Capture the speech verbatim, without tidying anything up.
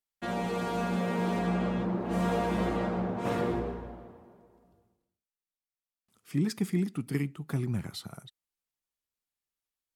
Φίλες και φίλοι του Τρίτου, καλημέρα σας.